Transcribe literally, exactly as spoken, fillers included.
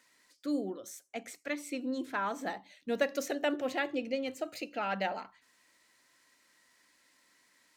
Stůl z expresivní fáze. No tak to jsem tam pořád někde něco přikládala.